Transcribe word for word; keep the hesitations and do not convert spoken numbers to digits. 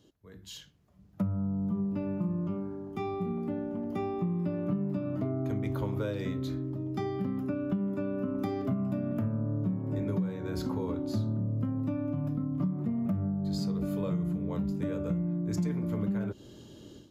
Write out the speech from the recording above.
which can be conveyed in the way those chords just sort of flow from one to the other. It's different from a kind of